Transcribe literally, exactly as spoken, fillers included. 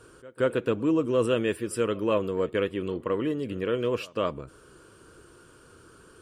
как это было глазами офицера Главного оперативного управления Генерального штаба.